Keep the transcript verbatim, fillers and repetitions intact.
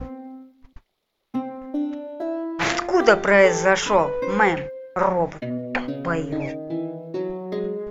Откуда произошел мем робот-долбоёб?